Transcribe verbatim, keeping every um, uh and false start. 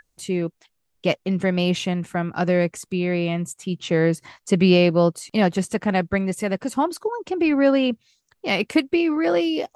to get information from other experienced teachers to be able to, you know, just to kind of bring this together. Because homeschooling can be really, yeah, it could be really